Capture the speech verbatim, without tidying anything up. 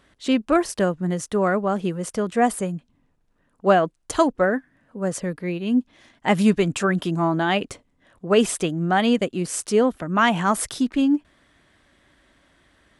She burst open his door while he was still dressing. "Well, Toper," was her greeting, "have you been drinking all night? Wasting money that you steal for my housekeeping?"